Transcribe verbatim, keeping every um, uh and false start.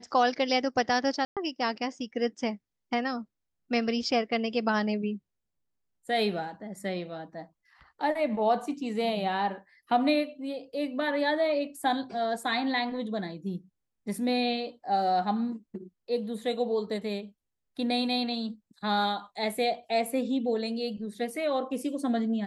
Call कर लिया तो पता तो चला कि क्या क्या सीक्रेट्स है है ना। मेमोरी शेयर करने के बहाने भी। सही बात है, सही बात है। अरे बहुत सी चीजें हैं यार। हमने एक ये एक बार याद है एक साइन लैंग्वेज बनाई थी, जिसमें अ, हम एक दूसरे को बोलते थे कि नहीं नहीं नहीं, हाँ ऐसे ऐसे ही बोलेंगे एक दूसरे से, और किसी को समझ नहीं